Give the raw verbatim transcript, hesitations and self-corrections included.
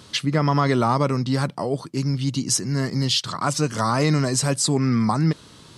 Schwiegermama gelabert und die hat auch irgendwie, die ist in eine, in eine Straße rein und da ist halt so ein Mann mit